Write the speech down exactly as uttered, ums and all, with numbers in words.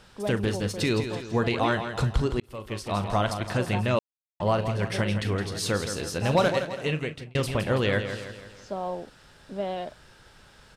their business too, where they aren't completely focused on products because they know a lot of things are trending towards services. And I want to integrate to Neil's point earlier. So where